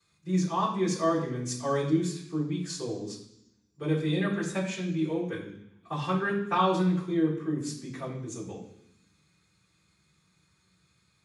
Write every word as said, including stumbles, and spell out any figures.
These obvious arguments are adduced for weak souls, but if the inner perception be open, a hundred thousand clear proofs become visible.